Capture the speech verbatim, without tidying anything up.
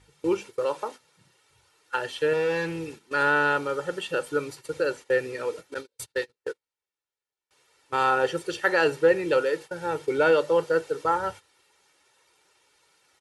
مشفتوش بصراحة، عشان ما ما بحبش الافلام المسلسلات الاسباني او الافلام الاسباني كده. ما شفتش حاجة اسباني، لو لقيت فيها كلها يعتبر تلات ارباعها